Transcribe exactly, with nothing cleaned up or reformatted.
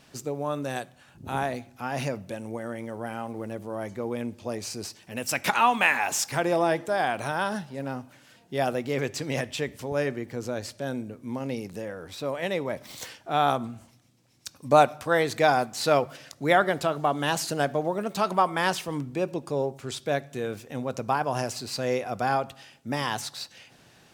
is the one that I I have been wearing around whenever I go in places, and it's a cow mask. How do you like that, huh? You know, yeah, they gave it to me at Chick-fil-A because I spend money there. So anyway, um, but praise God. So we are going to talk about masks tonight, but we're going to talk about masks from a biblical perspective and what the Bible has to say about masks.